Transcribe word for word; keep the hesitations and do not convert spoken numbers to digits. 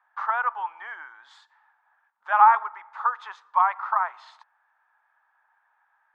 incredible news that I would be purchased by Christ.